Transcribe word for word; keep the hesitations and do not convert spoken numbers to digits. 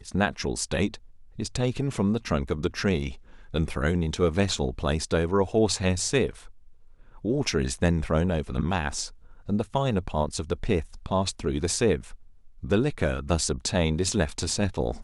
Its natural state is taken from the trunk of the tree and thrown into a vessel placed over a horsehair sieve. Water is then thrown over the mass, and the finer parts of the pith pass through the sieve. The liquor thus obtained is left to settle.